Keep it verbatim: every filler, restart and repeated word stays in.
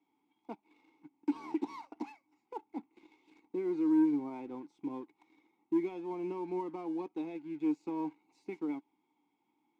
There's a reason why I don't smoke. You guys want to know more about what the heck you just saw? Stick around.